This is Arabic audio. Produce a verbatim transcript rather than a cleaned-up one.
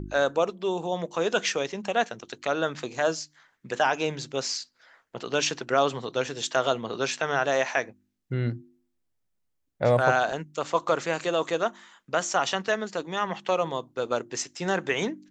آه، برضو هو مقيدك شويتين تلاتة. انت بتتكلم في جهاز بتاع جيمز بس، ما تقدرش تبراوز، ما تقدرش تشتغل، ما تقدرش تعمل عليه اي حاجة. امم انا فكر فانت فكر فيها كده وكده، بس عشان تعمل تجميعة محترمة ب ستين أربعين